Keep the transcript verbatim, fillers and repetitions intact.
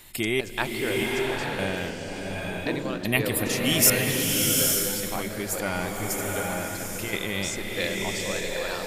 che eh, eh, neanche facilissimo poi questa, questa che è